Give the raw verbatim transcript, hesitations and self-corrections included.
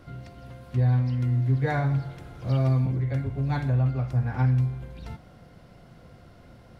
yang juga uh, memberikan dukungan dalam pelaksanaan